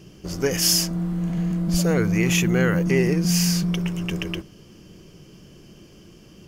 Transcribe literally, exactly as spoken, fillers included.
as this. So the Ishimura is